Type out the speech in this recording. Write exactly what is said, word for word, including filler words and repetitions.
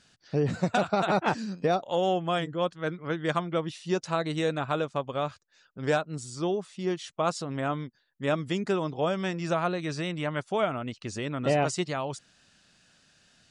Ja. Oh mein Gott, wenn, wir haben, glaube ich, vier Tage hier in der Halle verbracht und wir hatten so viel Spaß und wir haben, wir haben Winkel und Räume in dieser Halle gesehen, die haben wir vorher noch nicht gesehen und das ja. passiert ja aus